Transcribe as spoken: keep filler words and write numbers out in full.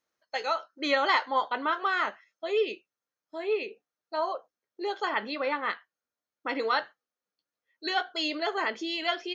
แต่ก็ดีแล้วแหละ เหมาะกันมาก ๆ เฮ้ย เฮ้ย แล้วเลือกสถานที่ไว้ยังอะ? หมายถึงว่า เลือกธีม เลือกสถานที่ เลือกที่